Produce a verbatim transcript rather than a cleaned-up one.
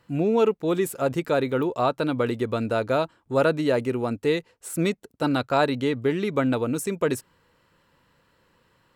ಮೂವರು ಪೊಲೀಸ್ ಅಧಿಕಾರಿಗಳು ಆತನ ಬಳಿಗೆ ಬಂದಾಗ, ವರದಿಯಾಗಿರುವಂತೆ, ಸ್ಮಿತ್ ತನ್ನ ಕಾರಿಗೆ ಬೆಳ್ಳಿ ಬಣ್ಣವನ್ನು ಸಿಂಪಡಿಸುತ್ತಿದ್ದನು.